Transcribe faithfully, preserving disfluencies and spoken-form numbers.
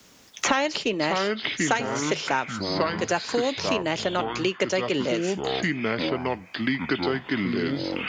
Tair llinell, saith sillaf, gyda phob llinell yn odli gyda'i gilydd. Pob llinell yn odli gyda'i gilydd.